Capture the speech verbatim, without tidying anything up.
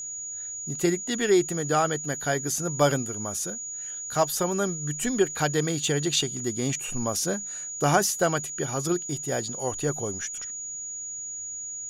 nitelikli bir eğitime devam etme kaygısını barındırması, kapsamının bütün bir kademe içerecek şekilde geniş tutulması daha sistematik bir hazırlık ihtiyacını ortaya koymuştur.